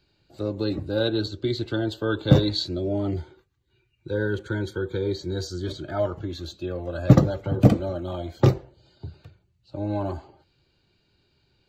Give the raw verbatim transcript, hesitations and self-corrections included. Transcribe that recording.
Oblique, that is the piece of transfer case, and the one there is transfer case, and this is just an outer piece of steel that I had left over from another knife. So I want to